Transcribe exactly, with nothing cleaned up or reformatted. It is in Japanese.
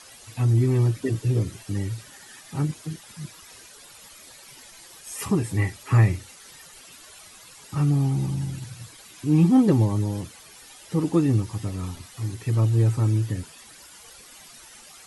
あの、有名なテロですね。あの、そうですね。はい。あのー、日本でもあの、トルコ人の方が、あの、ケバブ屋さんみたいな